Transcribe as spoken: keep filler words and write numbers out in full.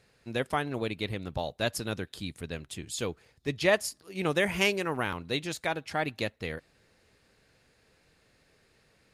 They're finding a way to get him the ball. That's another key for them, too. So the Jets, you know, they're hanging around. They just got to try to get there.